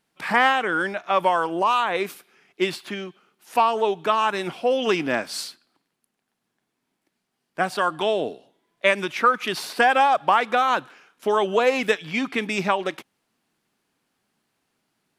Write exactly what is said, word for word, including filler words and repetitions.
pattern of our life is to follow God in holiness. That's our goal. And the church is set up by God for a way that you can be held accountable.